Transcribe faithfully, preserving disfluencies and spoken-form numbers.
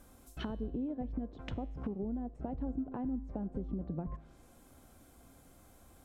H D E rechnet trotz Corona zweitausendeinundzwanzig mit Wachstum.